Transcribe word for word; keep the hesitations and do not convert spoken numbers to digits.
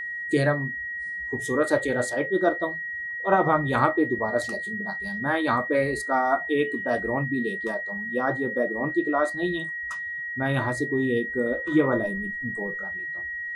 चेहरा, खूबसूरत सा चेहरा साइड पे करता हूँ और अब हम यहाँ पे दोबारा सिलेक्शन बनाते हैं। मैं यहाँ पे इसका एक बैकग्राउंड भी लेके आता हूँ। आज ये बैकग्राउंड की क्लास नहीं है, मैं यहाँ से कोई एक ये वाला इमेज इंपोर्ट कर लेता हूँ।